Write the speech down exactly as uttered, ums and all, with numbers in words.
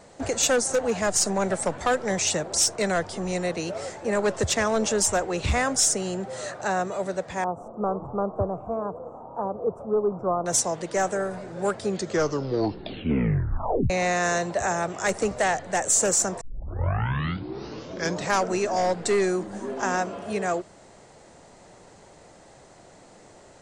I think it shows that we have some wonderful partnerships in our community. You know, with the challenges that we have seen um, over the past month, month and a half, um, it's really drawn us all together, working together more. And um, I think that, that says something. And how we all do, um, you know,